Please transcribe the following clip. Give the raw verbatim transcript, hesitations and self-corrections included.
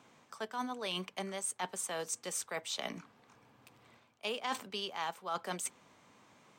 click on the link in this episode's description. A F B F welcomes